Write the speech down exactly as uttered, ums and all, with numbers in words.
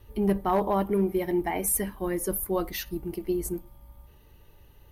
In der Bauordnung wären weiße Häuser vorgeschrieben gewesen.